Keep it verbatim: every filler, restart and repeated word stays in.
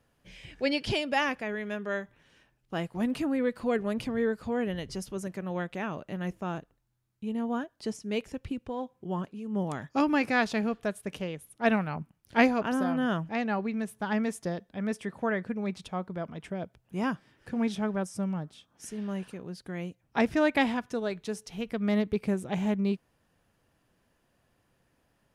When you came back, I remember like, when can we record? When can we record? And it just wasn't going to work out. And I thought, you know what? Just make the people want you more. Oh my gosh. I hope that's the case. I don't know. I hope so. I don't so. know. I know. We missed. The, I missed it. I missed recording. I couldn't wait to talk about my trip. Yeah. Couldn't wait to talk about so much. Seemed like it was great. I feel like I have to like just take a minute because I had Nico